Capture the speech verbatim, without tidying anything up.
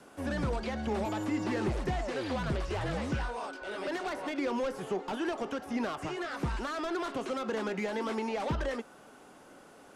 Three will get to over T G M. Stage is one of the when I was stadium was so, Azule Koto Tina. Now, I'm not to Sona Bremediana Minia, what